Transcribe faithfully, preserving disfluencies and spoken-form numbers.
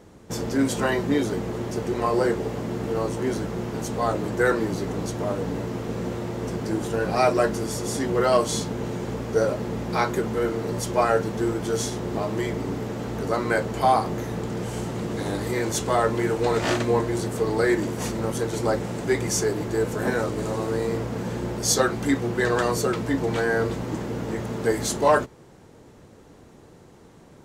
To do strange music, to do my label, you know, it's music inspired me. Their music inspired me to do strange. I'd like to, to see what else that I could have been inspired to do just by meeting. Because I met Pac, and he inspired me to want to do more music for the ladies. You know what I'm saying? Just like Biggie said he did for him. You know what I mean? Certain people, being around certain people, man, they spark.